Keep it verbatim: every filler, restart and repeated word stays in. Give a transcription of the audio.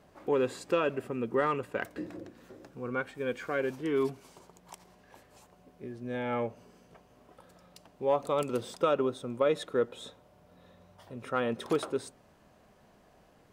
or the stud from the ground effect. And what I'm actually going to try to do is now walk onto the stud with some vice grips and try and twist this